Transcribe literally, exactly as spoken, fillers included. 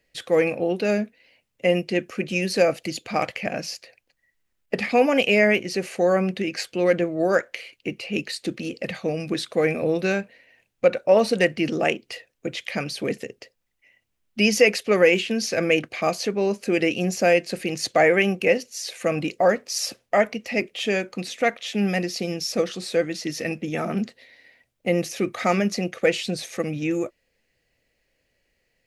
is growing older and the producer of this podcast. At Home on Air is a forum to explore the work it takes to be at home with growing older, but also the delight which comes with it. These explorations are made possible through the insights of inspiring guests from the arts, architecture, construction, medicine, social services, and beyond, and through comments and questions from you.